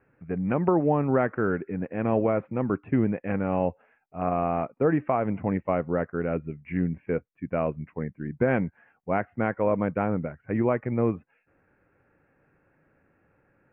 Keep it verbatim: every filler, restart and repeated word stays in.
the number one record in the N L West, number two in the N L, uh, thirty-five and twenty-five record as of June fifth, two thousand twenty-three. Ben, wax smack, I love my Diamondbacks. How you liking those